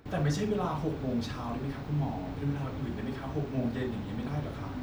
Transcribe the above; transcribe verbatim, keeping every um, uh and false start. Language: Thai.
แต่ไม่ใช่เวลาหกโมงเช้าได้ไหมครับคุณหมอเป็นเวลาอื่นได้ไหมครับหกโมงเย็นอย่างนี้ไม่ได้หรอครับ